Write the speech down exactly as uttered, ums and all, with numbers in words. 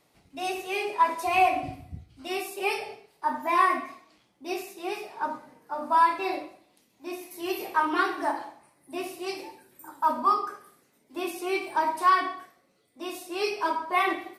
This is a chair. This is a bag. This is a, a bottle. This is a mug. This is a book. This is a chalk. This is a pen.